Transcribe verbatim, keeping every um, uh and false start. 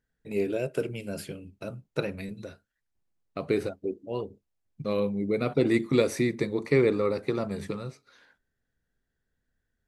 Y la determinación tan tremenda, a pesar de todo. No, muy buena película, sí, tengo que verla ahora que la mencionas.